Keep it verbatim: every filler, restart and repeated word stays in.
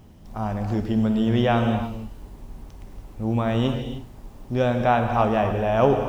อ่านหนังสือพิมพ์วันนี้หรือยังรู้ไหมเรื่องการข่าวใหญ่ไปแล้ว